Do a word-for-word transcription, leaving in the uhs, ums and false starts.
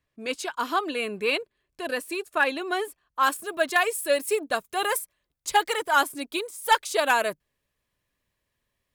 مےٚ چھ اہم لین دین تہٕ رسید فایلہِ منٛز آسنہٕ بجایہ سٲرِسٕے دفترس چھٔکرتھ آسنہٕ كِنۍ سخ شرارتھ۔